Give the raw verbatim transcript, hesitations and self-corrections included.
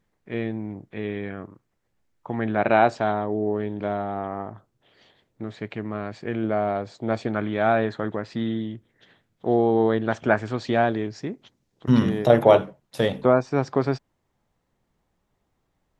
en, eh, como en la raza o en la, no sé qué más, en las nacionalidades o algo así, o en las clases sociales, ¿sí? Mm, Porque tal cual, sí. todas esas cosas